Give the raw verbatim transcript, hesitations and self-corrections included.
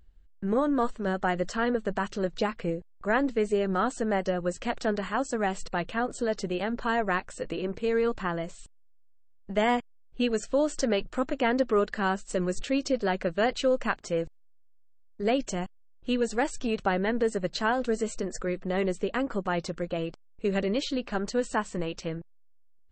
Mon Mothma. By the time of the Battle of Jakku, Grand Vizier Mar Sameda was kept under house arrest by Counselor to the Empire Rax at the Imperial Palace. There, he was forced to make propaganda broadcasts and was treated like a virtual captive. Later, he was rescued by members of a child resistance group known as the Ankle Biter Brigade, who had initially come to assassinate him.